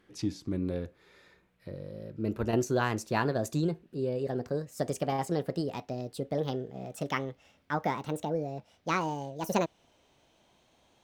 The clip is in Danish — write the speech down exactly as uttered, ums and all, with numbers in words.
Men, øh, øh, men på den anden side har hans stjerne været stigende i, i Real Madrid, så det skal være simpelthen fordi, at uh, Jude Bellingham-tilgangen uh, afgør, at han skal ud. Uh, jeg, uh, jeg synes, han er